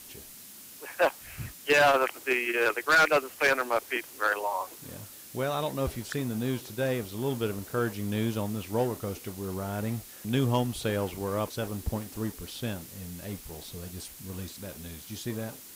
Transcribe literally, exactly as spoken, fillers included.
Yeah, the the, uh, the ground doesn't stay under my feet for very long. Yeah. Well, I don't know if you've seen the news today. It was a little bit of encouraging news on this roller coaster we're riding. New home sales were up seven point three percent in April, so they just released that news. Did you see that?